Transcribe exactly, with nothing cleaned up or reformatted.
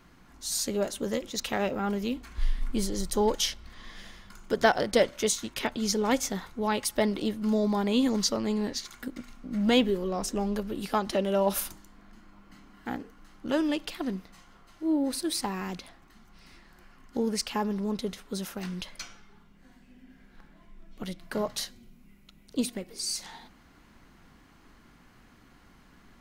cigarettes with it. Just carry it around with you. Use it as a torch. But that don't just you can't use a lighter. Why expend even more money on something that's maybe will last longer, but you can't turn it off? And Lone Lake Cabin. Oh, so sad. All this cabin wanted was a friend, but it got newspapers.